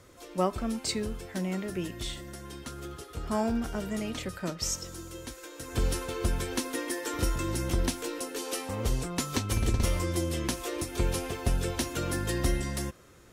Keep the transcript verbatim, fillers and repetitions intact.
Welcome to Hernando Beach, home of the Nature Coast.